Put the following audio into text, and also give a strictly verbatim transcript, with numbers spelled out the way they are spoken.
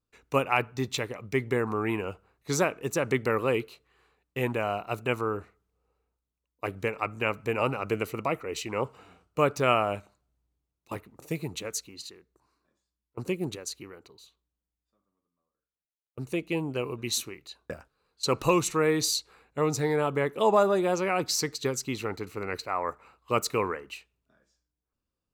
But I did check out Big Bear Marina because that it's at Big Bear Lake, and uh, I've never like been I've never been on I've been there for the bike race, you know. But uh, like I'm thinking jet skis, dude. I'm thinking jet ski rentals. I'm thinking that would be sweet. Yeah. So post race, everyone's hanging out, be like, oh, by the way, guys, I got like six jet skis rented for the next hour. Let's go rage.